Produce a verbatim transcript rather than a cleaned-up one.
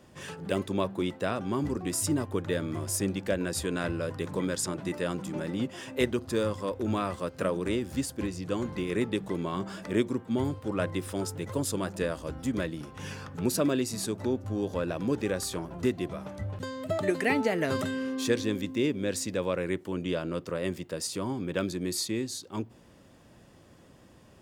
Dantouma Koïta, membre de SINACODEM, syndicat national des commerçants détaillants du Mali, et Dr Omar Traoré, vice-président des Redecoma, regroupement pour la défense des consommateurs du Mali. Moussa Malé Sissoko pour la modération des débats. Le grand dialogue. Chers invités, merci d'avoir répondu à notre invitation. Mesdames et messieurs, en